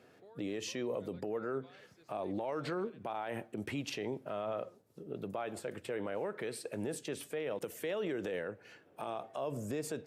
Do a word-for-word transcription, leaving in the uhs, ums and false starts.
the issue of the border uh, larger by impeaching uh, the Biden Secretary Mayorkas, and this just failed. The failure there uh, of this